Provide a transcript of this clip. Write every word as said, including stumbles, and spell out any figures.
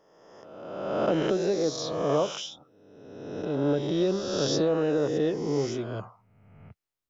En tots aquests llocs admetien la seva manera de fer música.